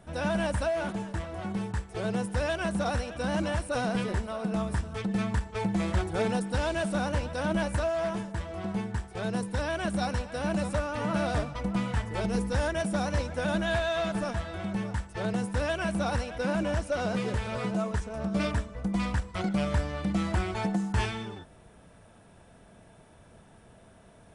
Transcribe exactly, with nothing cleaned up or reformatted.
تنسى تنس تنسى تنسى نولاوس تنس تنسى تنسى تنس تنسى تنسى تنس تنسى تنسى تنس تنسى تنسى نولاوس